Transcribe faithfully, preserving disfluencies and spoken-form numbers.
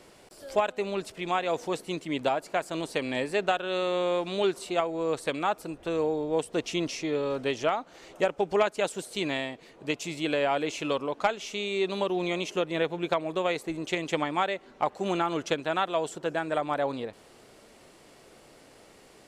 Foarte mulți primari au fost intimidați ca să nu semneze, dar mulți au semnat, sunt o sută cinci deja, iar populația susține deciziile aleșilor locali și numărul unioniștilor din Republica Moldova este din ce în ce mai mare, acum în anul centenar, la o sută de ani de la Marea Unire.